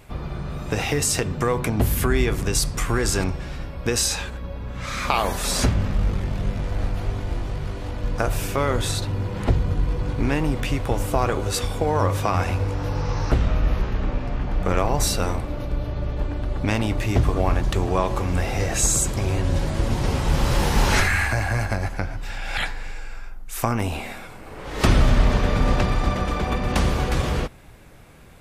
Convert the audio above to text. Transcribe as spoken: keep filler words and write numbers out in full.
The hiss had broken free of this prison, this house. At first, many people thought it was horrifying. But also, many people wanted to welcome the hiss in. Funny.